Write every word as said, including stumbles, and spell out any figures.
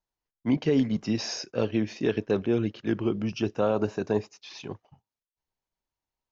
Michaïlídis a réussi à rétablir l'équilibre budgétaire de cette institution.